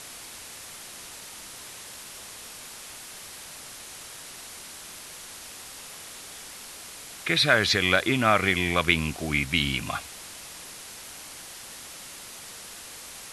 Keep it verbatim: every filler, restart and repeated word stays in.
Kesäisellä inarilla vinkui viima.